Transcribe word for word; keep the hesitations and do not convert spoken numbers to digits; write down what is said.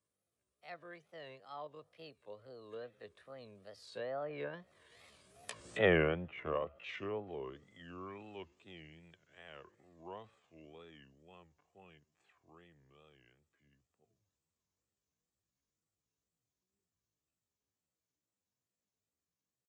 everything, all the people who live between Visalia and Chowchilla, you're looking at roughly one point three million people.